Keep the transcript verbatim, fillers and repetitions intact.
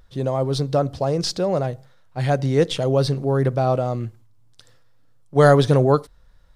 You know, I wasn't done playing still, and I, I had the itch. I wasn't worried about um, where I was going to work.